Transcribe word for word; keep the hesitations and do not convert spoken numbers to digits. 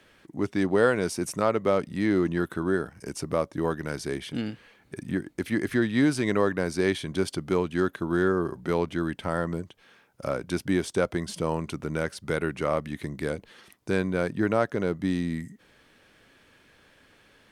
with the awareness, it's not about you and your career. It's about the organization. Mm. You're, if you if you're using an organization just to build your career or build your retirement, uh, just be a stepping stone to the next better job you can get, then uh, you're not going to be